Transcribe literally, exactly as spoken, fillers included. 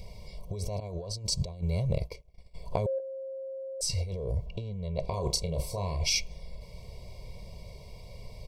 was that I wasn't dynamic. I was a hitter, in and out in a flash.